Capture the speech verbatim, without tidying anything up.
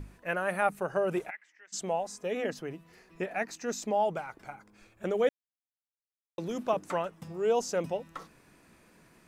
And I have for her the extra small, stay here, sweetie, the extra small backpack. And the way, loop up front, real simple.